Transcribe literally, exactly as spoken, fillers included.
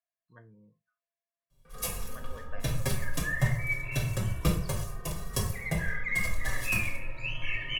มันมันห่วยแตก